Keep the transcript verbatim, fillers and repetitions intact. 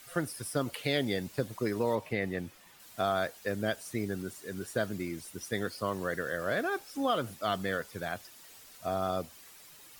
reference to some canyon, typically Laurel Canyon, uh, and that scene in this in the seventies, the singer-songwriter era, and that's a lot of uh, merit to that. Uh,